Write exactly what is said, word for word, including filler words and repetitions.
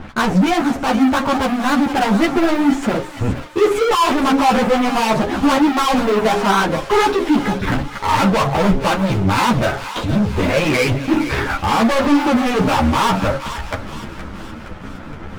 Às vezes pode estar contaminado e trazer doenças. E se morre uma cobra venenosa, um animal no meio dessa água, como é que fica? Água contaminada? Que ideia, hein? Água vem do meio da mata.